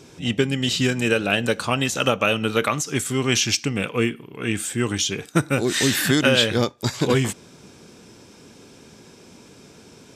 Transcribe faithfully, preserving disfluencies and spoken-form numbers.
Ich bin nämlich hier nicht allein, der Kani ist auch dabei und hat eine ganz euphorische Stimme. Eu, euphorische. Eu, euphorisch, äh, ja. Eu,